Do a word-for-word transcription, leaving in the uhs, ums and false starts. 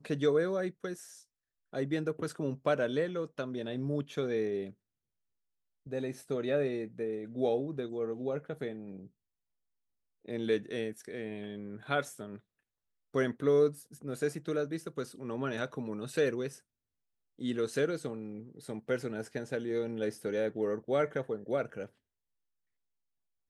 que yo veo ahí, pues, ahí viendo pues como un paralelo, también hay mucho de, de la historia de, de WoW, de World of Warcraft en, en, Le- es- en Hearthstone. Por ejemplo, s- no sé si tú lo has visto, pues uno maneja como unos héroes y los héroes son, son personas que han salido en la historia de World of Warcraft o en Warcraft.